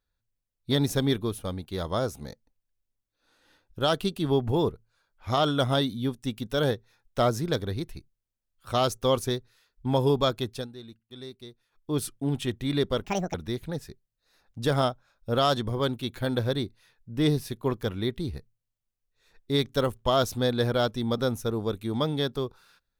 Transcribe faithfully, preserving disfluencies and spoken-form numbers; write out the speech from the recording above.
یعنی سمیر گوسوامی کی آواز میں۔ راکھی کی وہ بھور حال نہائی یوتی کی طرح تازی لگ رہی تھی، خاص طور سے مہوبہ کے چندیلی قلعے کے اس اونچے ٹیلے پر کھڑے ہو کر دیکھنے سے، جہاں راج بھون کی کھنڈہری دیہ سکڑ کر لیٹی ہے۔ ایک طرف پاس میں لہراتی مدن سروور کی امنگیں تو